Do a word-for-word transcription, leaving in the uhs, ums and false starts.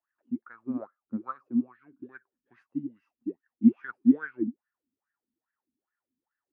и казах, казался мужик лет шестидесяти, еще свежий,